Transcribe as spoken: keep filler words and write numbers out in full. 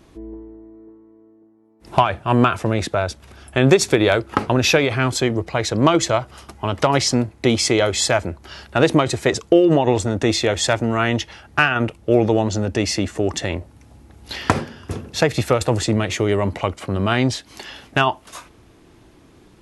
Hi, I'm Matt from eSpares, and in this video I'm going to show you how to replace a motor on a Dyson D C oh seven. Now this motor fits all models in the D C oh seven range and all of the ones in the D C fourteen. Safety first, obviously make sure you're unplugged from the mains. Now